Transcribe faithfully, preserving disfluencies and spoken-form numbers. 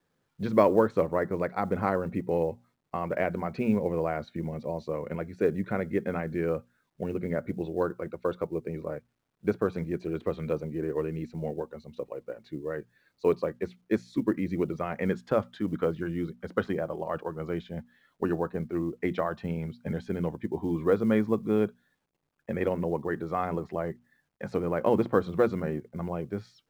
just about work stuff, right? Because like I've been hiring people um, to add to my team over the last few months also. And like you said, you kind of get an idea when you're looking at people's work, like the first couple of things, like this person gets it, this person doesn't get it, or they need some more work and some stuff like that too, right? So it's like it's it's super easy with design, and it's tough too because you're using, especially at a large organization where you're working through H R teams and they're sending over people whose resumes look good and they don't know what great design looks like. And so they're like, oh, this person's resume. And I'm like, this